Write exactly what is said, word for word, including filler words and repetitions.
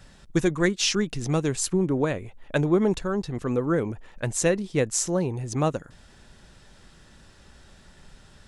With a great shriek his mother swooned away, and the women turned him from the room, and said he had slain his mother.